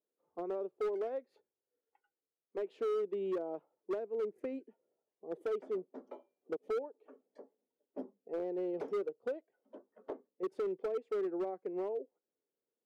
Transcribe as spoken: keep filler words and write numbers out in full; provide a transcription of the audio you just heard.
on the other four legs. Make sure the uh, leveling feet are facing the fork, and then you'll hear the click. It's in place, ready to rock and roll.